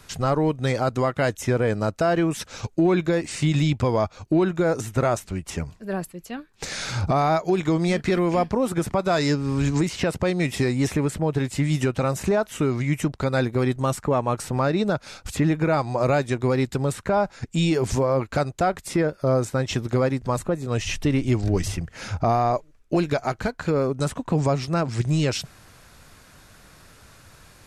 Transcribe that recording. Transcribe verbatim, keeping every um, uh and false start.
Народный адвокат-нотариус Ольга Филиппова. Ольга, здравствуйте. Здравствуйте. А, Ольга, у меня первый вопрос. Господа, вы сейчас поймете, если вы смотрите видеотрансляцию в YouTube-канале «Говорит Москва» Макса Марина, в Telegram радио «Говорит МСК» и в ВКонтакте, значит, «Говорит Москва» девяносто четыре и восемь. А, Ольга, а как, насколько важна внешность